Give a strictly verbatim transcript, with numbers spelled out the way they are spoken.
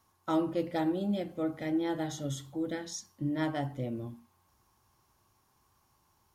Aunque camine por cañadas oscuras, nada temo.